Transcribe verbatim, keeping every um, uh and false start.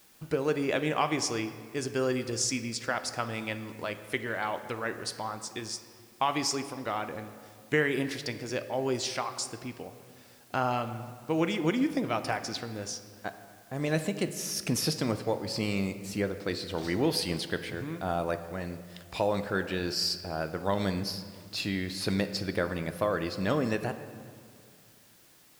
ability, I mean, obviously his ability to see these traps coming and like figure out the right response is obviously from God and very interesting because it always shocks the people. Um, but what do you what do you think about taxes from this? I, I mean, I think it's consistent with what we see see other places, or we will see in Scripture, mm-hmm. uh, like when Paul encourages uh, the Romans to submit to the governing authorities, knowing that that